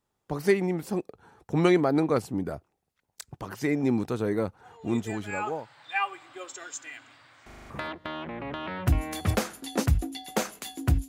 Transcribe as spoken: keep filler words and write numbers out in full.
박세희님 성, 본명이 맞는 것 같습니다. 박세희님부터 저희가 운 좋으시라고.